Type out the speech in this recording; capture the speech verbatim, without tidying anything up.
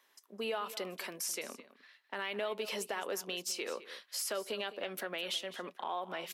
we often consume. And I know because that was me too, soaking up information from all my